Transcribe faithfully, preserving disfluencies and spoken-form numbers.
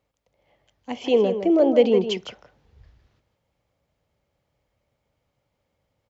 афина ты мандаринчик